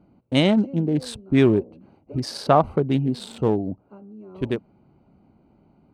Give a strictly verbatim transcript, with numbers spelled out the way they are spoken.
and in the spirit he suffered in his soul to the